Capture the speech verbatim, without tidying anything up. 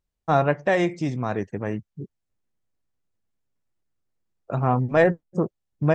हाँ, रट्टा एक चीज मारे थे भाई। हाँ मैं तो मैं